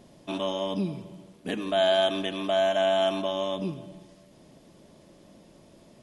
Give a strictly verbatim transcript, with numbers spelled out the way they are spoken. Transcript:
bim bam bim bam bim